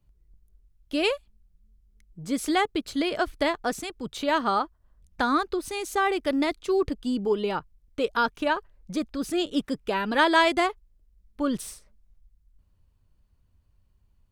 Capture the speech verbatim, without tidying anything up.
केह्? जिसलै पिछले हफ्तै असें पुच्छेआ हा तां तुसें साढ़े कन्नै झूठ की बोल्लेआ ते आखेआ जे तुसें इक कैमरा लाए दा ऐ? पुलस